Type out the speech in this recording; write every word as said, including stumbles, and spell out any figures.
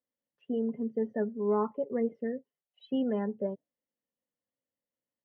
team consists of Rocket Racer, She-Man Thing,